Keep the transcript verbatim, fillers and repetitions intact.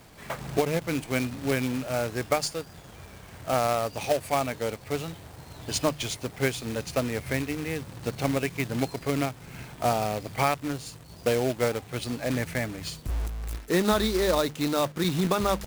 What happens when, when uh, they're busted, uh, the whole whānau go to prison. It's not just the person that's done the offending there, the tamariki, the mokopuna, uh, the partners, they all go to prison and their families. Enari e ai ki ngā prihimana